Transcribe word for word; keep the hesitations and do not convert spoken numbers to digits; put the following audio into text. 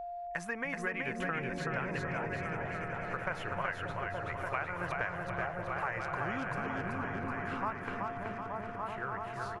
As they made ready to turn the dynamite, Professor Myers lay flat on his back, eyes glued, hot, hot, hot, curious.